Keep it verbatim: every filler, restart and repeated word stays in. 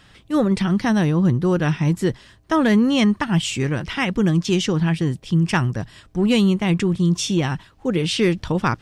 因为我们常看到有很多的孩子到了念大学了，他也不能接受他是听障的，不愿意戴助听器啊，或者是头发